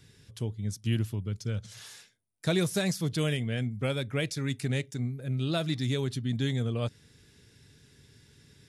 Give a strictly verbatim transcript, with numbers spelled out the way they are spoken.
Talking is beautiful, but uh, Khalil, thanks for joining, man. Brother, great to reconnect and, and lovely to hear what you've been doing in the last